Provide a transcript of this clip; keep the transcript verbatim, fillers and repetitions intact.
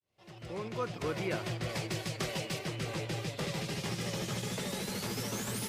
Phone को धो दिया।